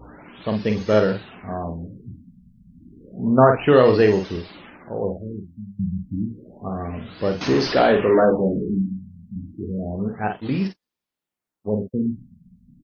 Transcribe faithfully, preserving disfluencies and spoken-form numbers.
something better. Um, not sure I was able to. Um, but this guy is a legend. At least when it comes